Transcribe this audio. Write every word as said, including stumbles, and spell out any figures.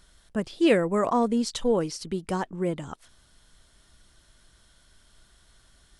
But here were all these toys to be got rid of.